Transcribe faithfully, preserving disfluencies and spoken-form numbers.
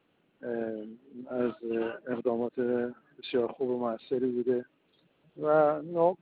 از اقدامات بسیار خوب و موثری بوده و